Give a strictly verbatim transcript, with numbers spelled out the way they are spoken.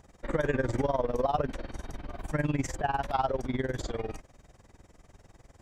credit as well. A lot of friendly staff out over here, so